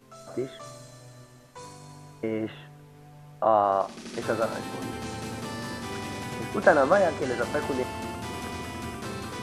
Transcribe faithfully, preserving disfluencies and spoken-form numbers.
is, és, a, és az aranyból is. És utána a Mayán kérdez a Peculiar